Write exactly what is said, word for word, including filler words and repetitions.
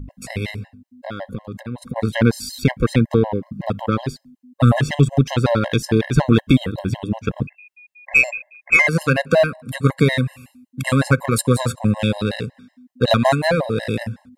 Cuestiones cien por ciento naturales. Cuando decimos mucho esa, esa, esa muletilla, decimos mucho. Esa es la neta, yo creo que yo me saco las cosas como de, de la manga o de,